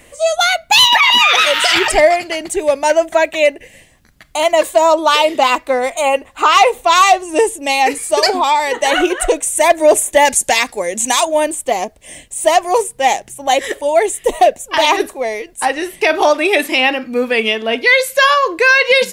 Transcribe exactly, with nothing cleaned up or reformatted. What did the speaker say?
And she turned into a motherfucking N F L linebacker and high-fives this man so hard that he took several steps backwards. Not one step. Several steps. Like four steps backwards. I just, I just kept holding his hand and moving it like, you're so good. You're